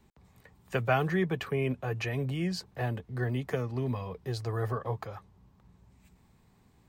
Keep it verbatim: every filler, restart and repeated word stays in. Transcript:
The boundary between Agengiz and Guernica Lumo is the river Oka.